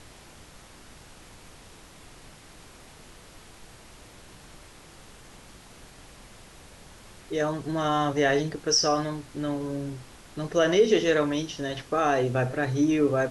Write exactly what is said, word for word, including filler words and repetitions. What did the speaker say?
E é um- uma viagem que o pessoal não, não, não planeja geralmente, né? Tipo, ah, vai para Rio, vai